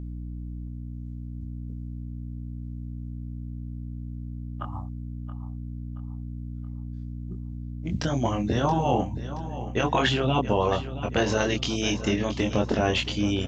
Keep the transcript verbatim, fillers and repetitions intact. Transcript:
Então, mano, eu, eu gosto de jogar bola. Apesar de que teve um tempo atrás que